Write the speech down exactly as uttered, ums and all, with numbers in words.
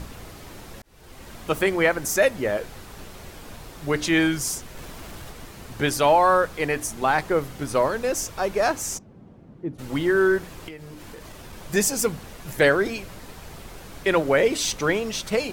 the thing we haven't said yet, which is bizarre in its lack of bizarreness, I guess. It's weird in... This is a very, in a way, strange take